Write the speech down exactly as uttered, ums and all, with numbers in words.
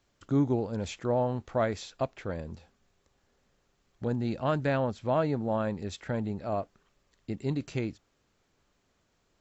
Google in a strong price uptrend. When the on-balance volume line is trending up, it indicates